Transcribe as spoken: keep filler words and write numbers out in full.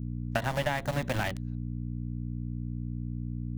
แต่ถ้าไม่ได้ก็ไม่เป็นไรนะครับ